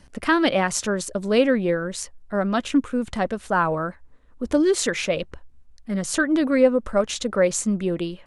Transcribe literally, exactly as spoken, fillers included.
The comet asters of later years are a much improved type of flower with a looser shape and a certain degree of approach to grace and beauty.